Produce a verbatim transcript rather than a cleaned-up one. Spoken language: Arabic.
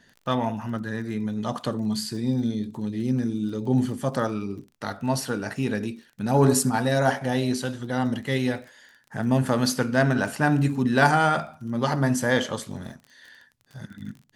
طبعا محمد هنيدي من اكتر الممثلين الكوميديين اللي جم في الفتره ال- بتاعت مصر الاخيره دي، من اول اسماعيليه رايح جاي، صعيدي في الجامعه الامريكيه، همام في امستردام. الافلام دي كلها ما الواحد ما ينساهاش اصلا يعني.